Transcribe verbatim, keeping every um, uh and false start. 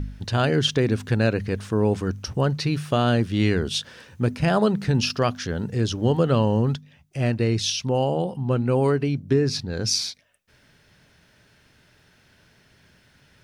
Entire state of Connecticut for over twenty-five years. McAllen Construction is woman-owned and a small minority business